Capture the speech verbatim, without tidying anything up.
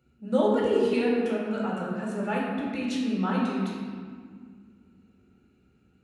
Nobody here, returned the other, has a right to teach me my duty.